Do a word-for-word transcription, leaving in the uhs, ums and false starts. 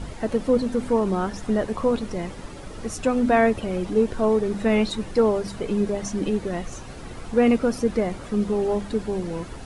at the foot of the foremast and at the quarter-deck, a strong barricade, loopholed and furnished with doors for ingress and egress, ran across the deck from bulwark to bulwark.